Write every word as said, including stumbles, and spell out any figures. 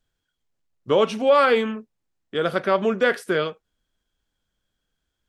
בעוד שבועיים יהיה לך קרב מול דקסטר,